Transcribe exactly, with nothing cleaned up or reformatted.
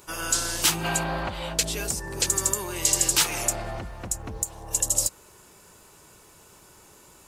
Just go